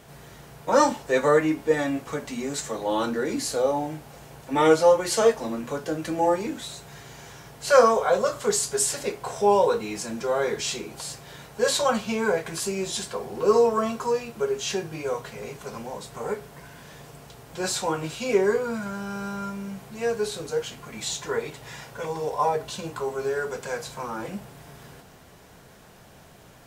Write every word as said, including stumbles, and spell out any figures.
Well, they've already been put to use for laundry, so I might as well recycle them and put them to more use. So I look for specific qualities in dryer sheets. This one here I can see is just a little wrinkly, but it should be okay for the most part. This one here, um, yeah, this one's actually pretty straight. Got a little odd kink over there, but that's fine.